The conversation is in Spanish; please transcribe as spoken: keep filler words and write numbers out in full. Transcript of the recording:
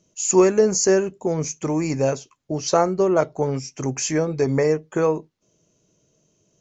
Suelen ser construidas usando la construcción de Merkle.